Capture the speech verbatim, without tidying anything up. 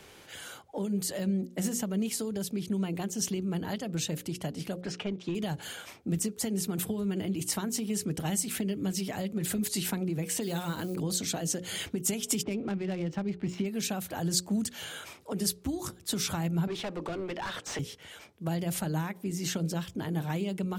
Und ähm, es ist aber nicht so, dass mich nur mein ganzes Leben mein Alter beschäftigt hat. Ich glaube, das kennt jeder. Mit siebzehn ist man froh, wenn man endlich zwanzig ist. Mit dreißig findet man sich alt. Mit fünfzig fangen die Wechseljahre an. Große Scheiße. Mit sechzig denkt man wieder, jetzt habe ich es bis hier geschafft, alles gut. Und das Buch zu schreiben habe ich ja begonnen mit achtzig, weil der Verlag, wie Sie schon sagten, eine Reihe gemacht